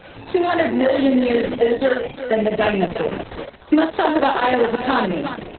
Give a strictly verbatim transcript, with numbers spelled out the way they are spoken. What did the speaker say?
two hundred million years older than the dinosaurs. Let's talk about Iowa's economy.